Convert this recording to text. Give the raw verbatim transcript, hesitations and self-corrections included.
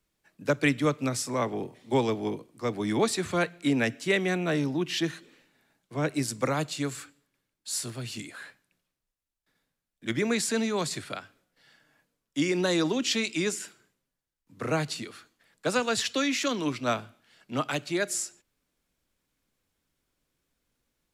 Да придет на славу голову главу Иосифа и на теме наилучших из братьев своих. Любимый сын Иосифа и наилучший из братьев. Казалось, что еще нужно? Но отец